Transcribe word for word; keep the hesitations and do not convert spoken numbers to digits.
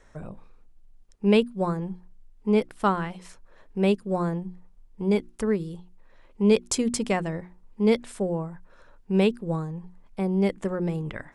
row. Make one, knit five, make one, knit three, knit two together, knit four, make one, and knit the remainder.